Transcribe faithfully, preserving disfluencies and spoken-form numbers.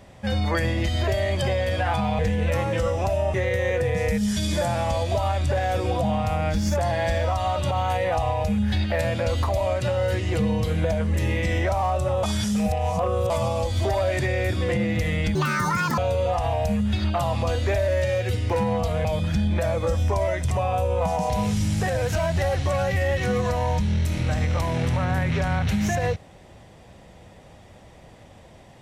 Everything get out and you won't get it. Now I'm that one, sat on my own. In a corner you left me all alone. Avoided me, now I'm alone. I'm a dead boy, never forget my long. There's a dead boy in your room. Like oh my god, say